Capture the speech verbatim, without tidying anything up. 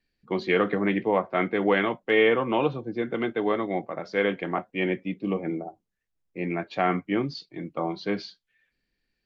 Considero que es un equipo bastante bueno, pero no lo suficientemente bueno como para ser el que más tiene títulos en la, en la Champions. Entonces,